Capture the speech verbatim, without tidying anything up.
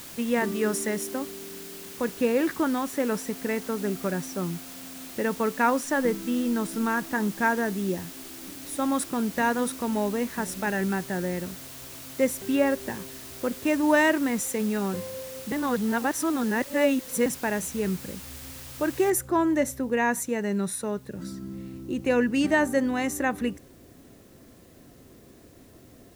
Di a Dios esto, porque Él conoce los secretos del corazón. Pero por causa de ti nos matan cada día. Somos contados como ovejas para el matadero. Despierta, ¿por qué duermes, Señor? Para siempre. ¿Por qué escondes tu gracia de nosotros y te olvidas de nuestra aflicción?